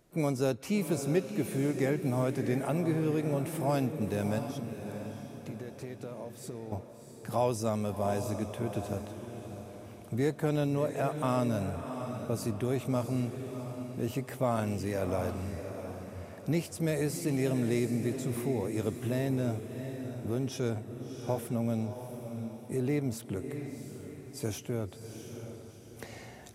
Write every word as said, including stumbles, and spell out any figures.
Unser tiefes Mitgefühl gelten heute den Angehörigen und Freunden der Menschen, die der Täter auf so grausame Weise getötet hat. Wir können nur erahnen, was sie durchmachen, welche Qualen sie erleiden. Nichts mehr ist in ihrem Leben wie zuvor. Ihre Pläne, Wünsche, Hoffnungen, ihr Lebensglück zerstört.